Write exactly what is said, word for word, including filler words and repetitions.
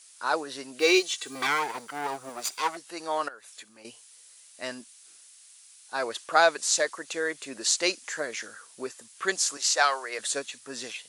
I was engaged to marry a girl who was everything on earth to me, and I was private secretary to the state treasurer with the princely salary of such a position.